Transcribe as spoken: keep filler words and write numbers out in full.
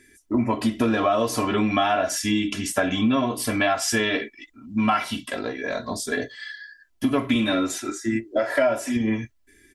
un poquito elevado sobre un mar así cristalino, se me hace mágica la idea, no sé. ¿Tú qué opinas? Así, ajá, sí.